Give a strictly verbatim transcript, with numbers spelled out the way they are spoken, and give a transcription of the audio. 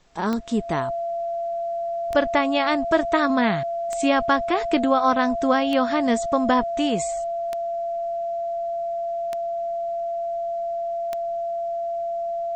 Alkitab. Pertanyaan pertama, siapakah kedua orang tua Yohanes Pembaptis?